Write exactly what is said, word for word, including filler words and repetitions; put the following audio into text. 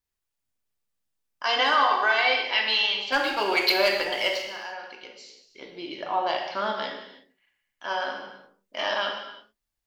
I know, right? I mean, some people would do it, but it's not, I don't think it's it'd be all that common. Um, yeah.